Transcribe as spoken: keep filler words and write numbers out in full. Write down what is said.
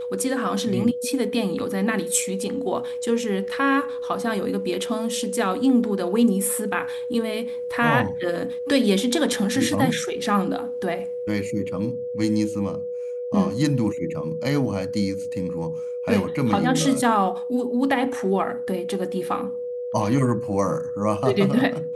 我记得好像是零零七的电影有在那里取景过，就是它好像有一个别称是叫印度的威尼斯吧，因为它哦，呃对，也是这个城市是在水城，水上的，对。对，水城威尼斯嘛，啊，嗯。印度水城，哎，我还第一次听说还有对，这么好像是一个，叫乌乌代普尔，对这个地方。哦，又是普洱是吧？对对对。